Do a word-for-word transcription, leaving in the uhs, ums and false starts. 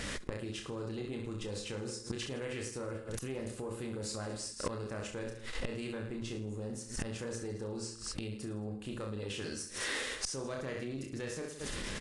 package called Lip Input Gestures, which can register three and four finger swipes on the touchpad and even pinching movements and translate those into key combinations. So what I did is I set